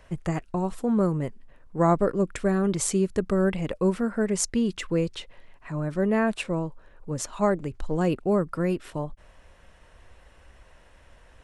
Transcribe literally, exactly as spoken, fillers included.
At that awful moment, Robert looked round to see if the bird had overheard a speech which, however natural, was hardly polite or grateful.